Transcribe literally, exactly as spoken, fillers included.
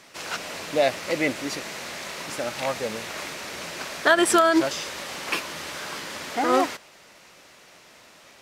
Yeah, Edwin, this is, this is a hard one. Not this one. Oh.